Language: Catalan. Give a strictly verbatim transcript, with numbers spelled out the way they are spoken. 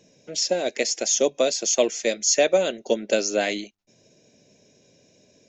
En França aquesta sopa se sol fer amb ceba en comptes d'all.